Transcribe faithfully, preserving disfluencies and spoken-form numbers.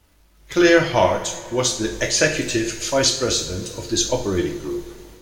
Clare Hart was the executive vice president of this operating group.